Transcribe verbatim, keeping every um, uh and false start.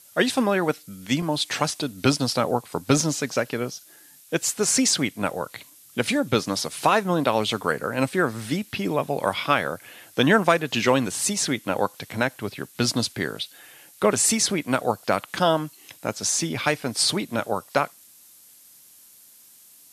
Are you familiar with the most trusted business network for business executives? It's the C-Suite Network. If you're a business of five million dollars or greater, and if you're a V P level or higher, then you're invited to join the C-Suite Network to connect with your business peers. Go to c suite network dot com. That's a C-suite network dot com.